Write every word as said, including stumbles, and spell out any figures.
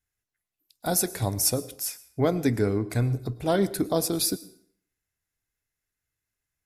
As a concept, Wendigo can apply to other situations.